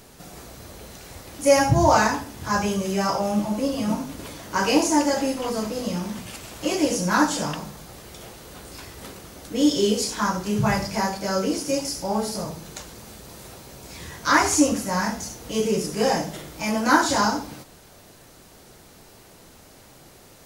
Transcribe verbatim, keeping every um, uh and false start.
Therefore, having your own opinion against other people's opinion, it is natural. We each have different characteristics also. I think that it is good and natural